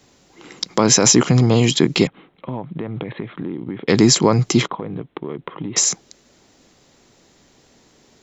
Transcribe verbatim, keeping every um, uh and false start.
but subsequently managed to get all of them back safely, with at least one thief caught in the police.